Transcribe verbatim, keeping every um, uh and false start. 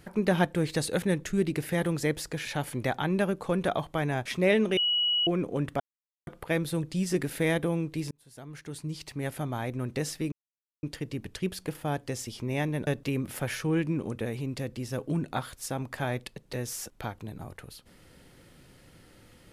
Der hat durch das Öffnen der Tür die Gefährdung selbst geschaffen. Der andere konnte auch bei einer schnellen Reaktion und bei einer Bremsung diese Gefährdung, diesen Zusammenstoß nicht mehr vermeiden. Und deswegen tritt die Betriebsgefahr des sich Nähernden äh, dem Verschulden oder hinter dieser Unachtsamkeit des parkenden Autos.